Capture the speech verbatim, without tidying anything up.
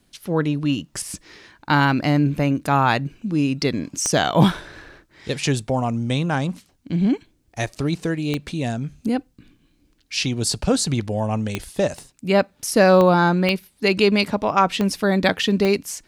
forty weeks. Um, and thank God we didn't. So, yep, she was born on May ninth mm-hmm. at three thirty-eight p.m. Yep. She was supposed to be born on May fifth. Yep. So um, May they gave me a couple options for induction dates.